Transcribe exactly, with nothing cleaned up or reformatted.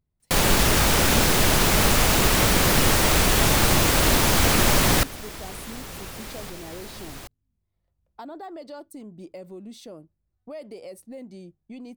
Another major theme be evolution, wey dey explain the unity